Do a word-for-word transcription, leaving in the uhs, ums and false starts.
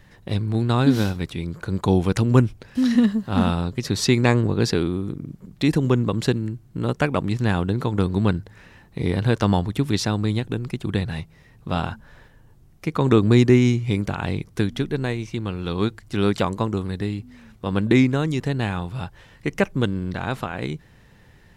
Em muốn nói về, về chuyện cần cù và thông minh. À, cái sự siêng năng và cái sự trí thông minh bẩm sinh nó tác động như thế nào đến con đường của mình. Thì anh hơi tò mò một chút vì sao My nhắc đến cái chủ đề này. Và cái con đường My đi hiện tại từ trước đến nay, khi mà lựa, lựa chọn con đường này đi, và mình đi nó như thế nào, và cái cách mình đã phải